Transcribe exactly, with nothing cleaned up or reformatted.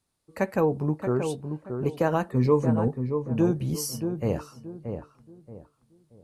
Cacao Blookers, les Caraques Jovenot, deux bis, R.